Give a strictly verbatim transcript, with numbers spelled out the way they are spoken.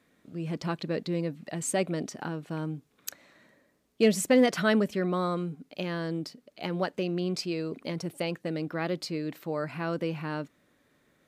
we had talked about doing a, a segment of, um, you know, just spending that time with your mom and and what they mean to you, and to thank them in gratitude for how they have